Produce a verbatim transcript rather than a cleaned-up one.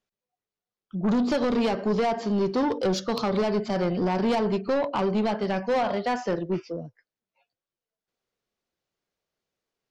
Gurutze Gorriak kudeatzen ditu Eusko Jaurlaritzaren larrialdiko aldi baterako harrera zerbitzuak.